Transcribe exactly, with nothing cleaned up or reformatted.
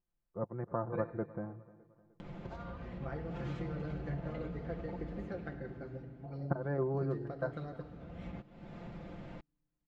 अपने पास रख लेते हैं। भाई वो घंटे वाला घंटा वाला देखा क्या, कितने साल का करता था, मतलब अरे वो जो मुझे पता घंटा, चला था।